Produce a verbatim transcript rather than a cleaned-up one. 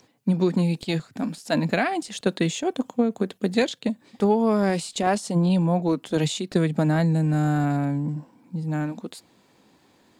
не будет никаких там социальных гарантий, что-то еще такое, какой-то поддержки, то сейчас они могут рассчитывать банально на, не знаю, на какую-то